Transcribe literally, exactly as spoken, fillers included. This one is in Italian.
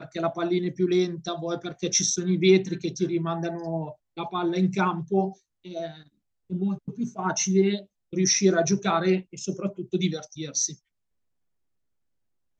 perché la pallina è più lenta, vuoi perché ci sono i vetri che ti rimandano la palla in campo, eh, è molto più facile riuscire a giocare e soprattutto divertirsi.